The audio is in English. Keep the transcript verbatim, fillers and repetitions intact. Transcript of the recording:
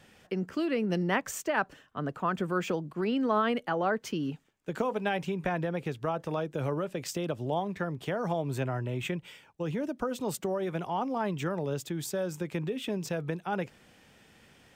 including the next step on the controversial Green Line L R T. The COVID nineteen pandemic has brought to light the horrific state of long-term care homes in our nation. We'll hear the personal story of an online journalist who says the conditions have been unacceptable.